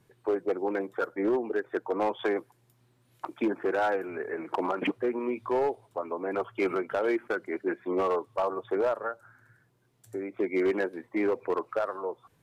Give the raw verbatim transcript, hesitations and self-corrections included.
después de alguna incertidumbre, se conoce quién será el, el comando técnico, cuando menos quién lo encabeza, que es el señor Pablo Segarra. Se dice que viene asistido por Carlos